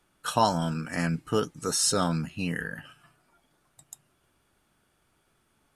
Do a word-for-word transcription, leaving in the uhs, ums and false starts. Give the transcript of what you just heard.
column and put the sum here.